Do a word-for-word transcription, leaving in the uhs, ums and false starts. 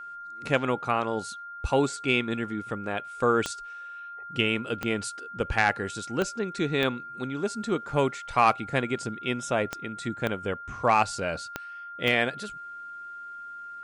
Kevin O'Connell's post-game interview from that first game against the Packers. Just listening to him, when you listen to a coach talk, you kind of get some insights into kind of their process. And just